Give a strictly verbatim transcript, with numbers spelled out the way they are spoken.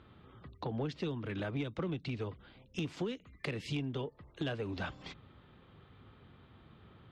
como este hombre le había prometido, y fue creciendo la deuda.